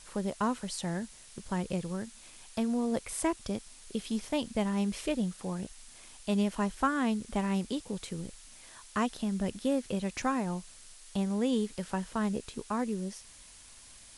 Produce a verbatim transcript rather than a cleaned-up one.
for the offer, sir," replied Edward, "and will accept it if you think that I am fitting for it, and if I find that I am equal to it. I can but give it a trial, and leave if I find it too arduous.